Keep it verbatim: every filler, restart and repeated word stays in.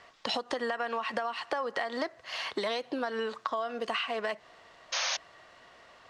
تحط اللبن واحده واحده وتقلب لغايه ما القوام بتاعها يبقى